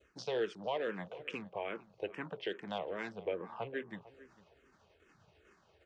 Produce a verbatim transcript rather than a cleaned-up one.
Since there is water in a cooking pot, the temperature cannot rise above one hundred degrees.